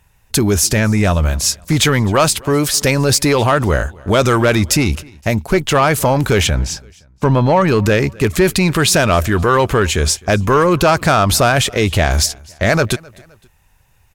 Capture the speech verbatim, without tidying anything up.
to withstand the elements, featuring rust-proof stainless steel hardware, weather-ready teak, and quick-dry foam cushions. For Memorial Day, get fifteen percent off your Burrow purchase at burrow dot com slash A cast and up to